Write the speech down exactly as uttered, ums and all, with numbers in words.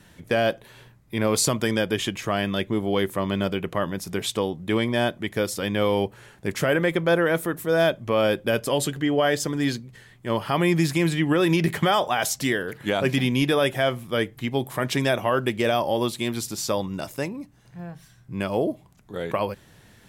That, you know, is something that they should try and like move away from in other departments if they're still doing that, because I know they've tried to make a better effort for that, but that's also could be why some of these, you know, how many of these games did you really need to come out last year? Yeah. Like, did you need to like have like people crunching that hard to get out all those games just to sell nothing? Ugh. No. Right. Probably.